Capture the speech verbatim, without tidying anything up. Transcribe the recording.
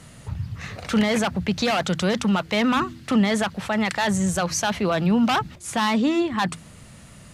Tunaweza kupikia watoto wetu mapema, tunaweza kufanya kazi za usafi wa nyumba. Saa hii hatu